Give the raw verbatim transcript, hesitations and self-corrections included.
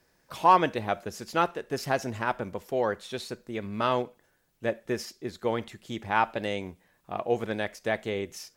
common to have this. It's not that this hasn't happened before. It's just that the amount that this is going to keep happening uh, over the next decades